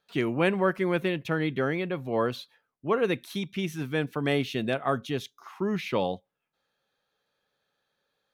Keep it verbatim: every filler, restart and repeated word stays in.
When working with an attorney during a divorce, what are the key pieces of information that are just crucial